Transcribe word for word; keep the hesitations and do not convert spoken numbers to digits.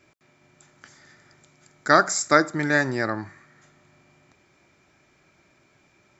как стать миллионером